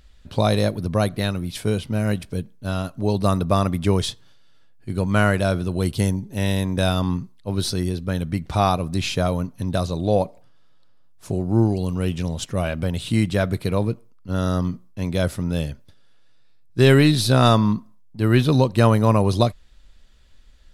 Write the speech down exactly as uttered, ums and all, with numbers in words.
Played out with the breakdown of his first marriage, but uh, well done to Barnaby Joyce, who got married over the weekend, and um, obviously has been a big part of this show and, and does a lot for rural and regional Australia. Been a huge advocate of it, um, and go from there. There is um, there is a lot going on. I was lucky